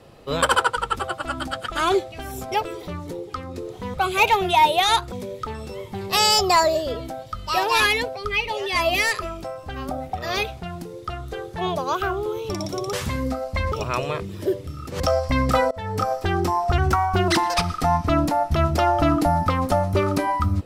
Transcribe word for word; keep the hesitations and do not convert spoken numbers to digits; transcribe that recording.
Không, lúc con thấy con gì á. Ê, đồ gì? Đúng rồi, lúc con thấy con gì á. Ê, con bỏ hông ấy, bỏ hông á. Bỏ hông á.